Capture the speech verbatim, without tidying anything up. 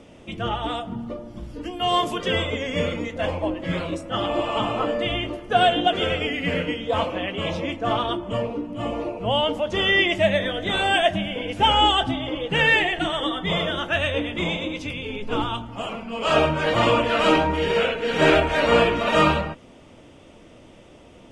Non fuggite con gli istanti della mia felicità, non fuggite o lieti stati della mia felicità. Hanno la memoria anche e direte voi